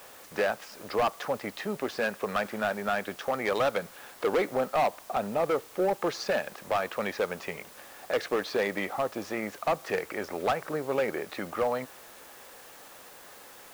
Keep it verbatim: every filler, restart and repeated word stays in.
Deaths dropped twenty-two percent from nineteen ninety-nine to twenty eleven. The rate went up another four percent by twenty seventeen. Experts say the heart disease uptick is likely related to growing